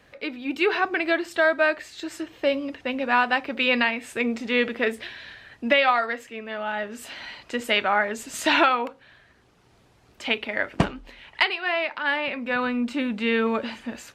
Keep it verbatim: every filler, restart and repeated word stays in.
If you do happen to go to Starbucks, just a thing to think about. That could be a nice thing to do because they are risking their lives to save ours. So take care of them. Anyway, I am going to do this